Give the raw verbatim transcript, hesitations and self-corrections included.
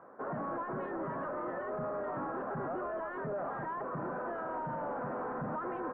oameni, dacă